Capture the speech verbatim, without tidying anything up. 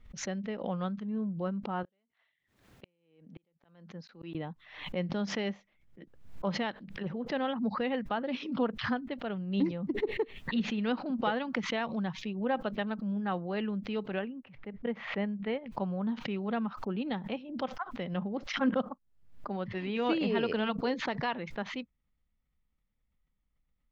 presente o no han tenido un buen padre eh, directamente en su vida. Entonces, o sea, les guste o no a las mujeres, el padre es importante para un niño. Y si no es un padre, aunque sea una figura paterna como un abuelo, un tío, pero alguien que esté presente como una figura masculina, es importante, nos guste o no. Como te digo, sí. Es algo que no lo pueden sacar, está así.